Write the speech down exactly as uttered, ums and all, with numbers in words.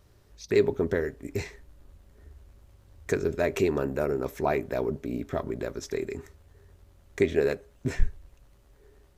Stable compared, because if that came undone in a flight, that would be probably devastating. Because you know that